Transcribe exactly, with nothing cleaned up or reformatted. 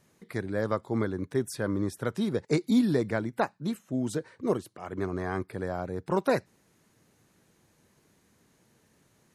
che rileva come lentezze amministrative e illegalità diffuse non risparmiano neanche le aree protette.